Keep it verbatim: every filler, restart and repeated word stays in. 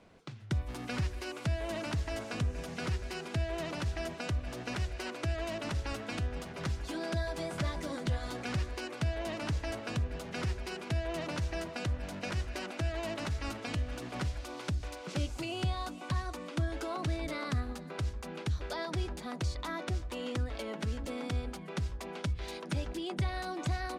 Downtown,